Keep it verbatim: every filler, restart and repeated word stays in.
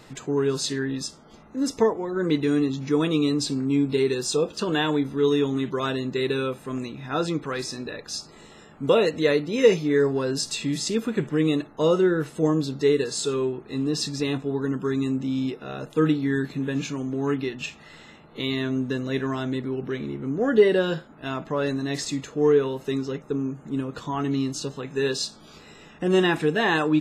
tutorial series. In this part, what we're going to be doing is joining in some new data. So up until now, we've really only brought in data from the housing price index. But the idea here was to see if we could bring in other forms of data. So in this example, we're going to bring in the thirty year uh, conventional mortgage. And then later on, maybe we'll bring in even more data, uh, probably in the next tutorial, things like the you know economy and stuff like this. And then after that, we